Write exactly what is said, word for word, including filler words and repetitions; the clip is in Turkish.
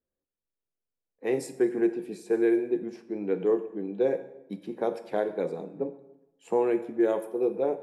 En spekülatif hisselerinde üç günde, dört günde iki kat kar kazandım. Sonraki bir haftada da